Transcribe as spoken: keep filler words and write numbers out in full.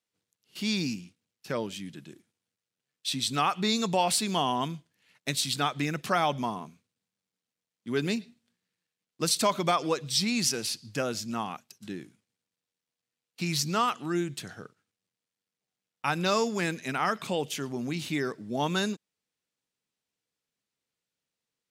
He tells you to do. She's not being a bossy mom, and she's not being a proud mom. You with me? Let's talk about what Jesus does not do. He's not rude to her. I know when in our culture, when we hear woman,